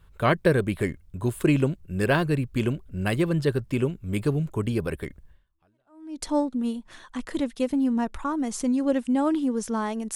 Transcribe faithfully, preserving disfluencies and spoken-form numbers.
காட்டரபிகள் குஃப்ரிலும் நிராகரிப்பிலும் நயவஞ்சகத்திலும் மிகவும் கொடியவர்கள். Told me I could have given you my promise and you would have known he was lying and